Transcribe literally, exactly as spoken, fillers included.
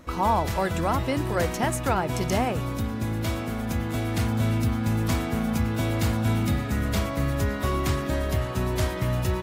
Call or drop in for a test drive today.